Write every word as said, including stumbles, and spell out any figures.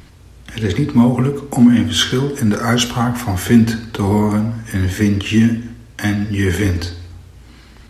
Het is niet mogelijk om een verschil in de uitspraak van vind te horen in vind je en je vindt.